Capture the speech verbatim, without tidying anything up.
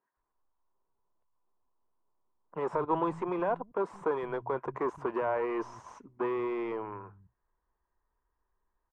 Es algo muy similar, pues teniendo en cuenta que esto ya es de,